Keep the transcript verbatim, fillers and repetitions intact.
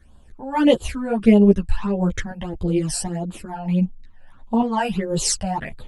Run it through again with the power turned up, Leah said, frowning. All I hear is static.